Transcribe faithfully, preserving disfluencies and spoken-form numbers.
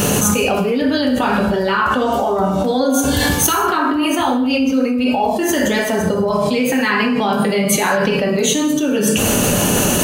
stay available in front of the laptop or on calls. Some companies are only including the office address as the workplace and adding confidentiality conditions to restrict